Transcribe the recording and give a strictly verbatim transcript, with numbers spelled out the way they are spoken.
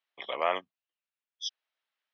el Raval